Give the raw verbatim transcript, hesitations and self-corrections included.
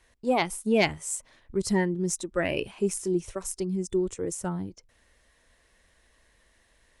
"Yes, yes," returned Mister Bray, hastily thrusting his daughter aside.